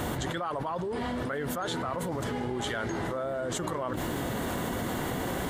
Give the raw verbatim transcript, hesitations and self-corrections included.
كده على بعضه ما ينفعش تعرفه وما تحبهوش يعني. فشكرا على